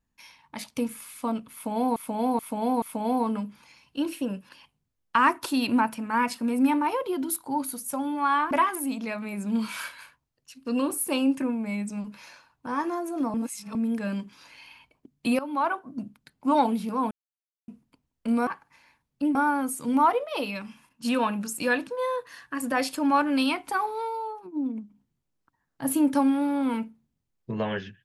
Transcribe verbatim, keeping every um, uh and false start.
Acho que tem fono, fono, fono, fono, enfim. Aqui, matemática mesmo, e a maioria dos cursos são lá em Brasília mesmo. Tipo, no centro mesmo. Lá na Asa Norte, se não me engano. E eu moro longe, longe. Uma, umas, uma hora e meia de ônibus. E olha que minha, a cidade que eu moro nem é tão, assim, tão, Longe.